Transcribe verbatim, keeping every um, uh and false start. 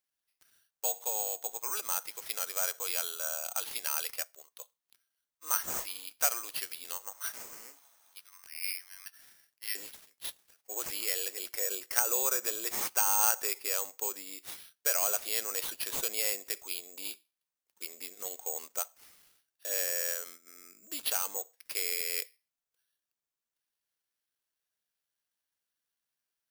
poco, poco problematico, fino ad arrivare poi al, al finale, che è appunto Massi, Tarluce Vino, no, Massi, così è il, il, il calore dell'estate che ha un po' di... però alla fine non è successo niente, quindi, quindi non conta. Eh, diciamo che